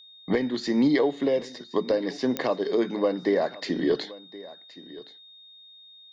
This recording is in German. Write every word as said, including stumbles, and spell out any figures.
Wenn du sie nie auflädst, wird deine SIM-Karte irgendwann deaktiviert.